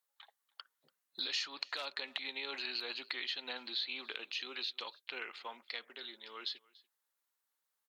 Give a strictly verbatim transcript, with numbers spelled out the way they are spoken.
Lashutka continued his education and received a Juris Doctor from Capital University.